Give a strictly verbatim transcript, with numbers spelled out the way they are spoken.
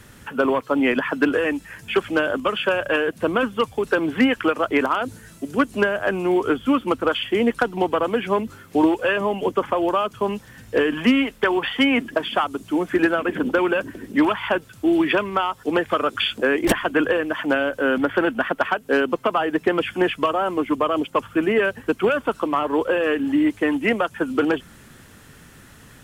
الوطنية. لحد الآن شفنا برشا تمزق وتمزيق للرأي العام، وبودنا أنه زوز مترشحين يقدموا برامجهم ورؤاهم وتصوراتهم لتوحيد الشعب التونسي، لأن رئيس الدولة يوحد ويجمع وما يفرقش. إلى حد الآن نحن ما سندنا حتى حد. بالطبع إذا كان ما شفناش برامج وبرامج تفصيلية تتوافق مع الرؤى اللي كان ديما حزب المجد